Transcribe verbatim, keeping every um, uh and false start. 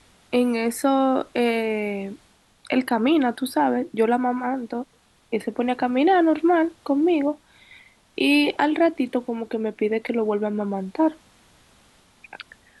En eso, eh, él camina, tú sabes, yo la amamanto, y se pone a caminar normal conmigo, y al ratito como que me pide que lo vuelva a amamantar.